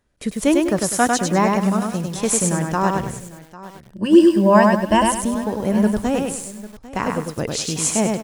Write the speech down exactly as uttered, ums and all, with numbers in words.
To think of such a ragamuffin kissing our daughters. We who are the best people in the place. That was what she said.